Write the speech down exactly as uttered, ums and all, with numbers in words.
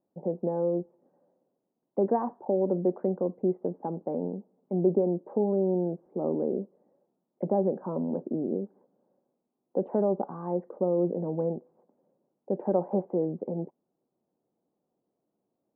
his nose. They grasp hold of the crinkled piece of something and begin pulling slowly. It doesn't come with ease. The turtle's eyes close in a wince. The turtle hisses in pain.